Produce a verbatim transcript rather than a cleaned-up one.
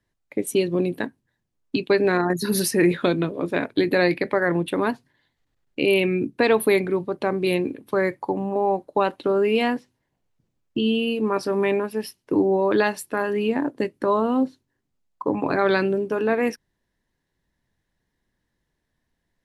que sí es bonita. Y pues nada, eso sucedió, ¿no? O sea, literal hay que pagar mucho más. Em, pero fui en grupo también, fue como cuatro días y más o menos estuvo la estadía de todos, como hablando en dólares,